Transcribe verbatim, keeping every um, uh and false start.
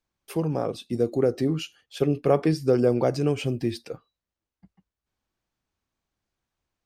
Formals i decoratius són propis del llenguatge noucentista.